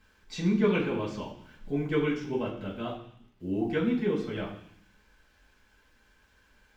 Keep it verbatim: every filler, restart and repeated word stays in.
진격을 해와서 공격을 주고받다가 오경이 되어서야